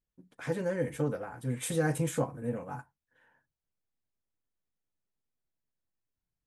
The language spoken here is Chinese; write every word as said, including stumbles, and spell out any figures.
还是能忍受的辣，就是吃起来挺爽的那种辣。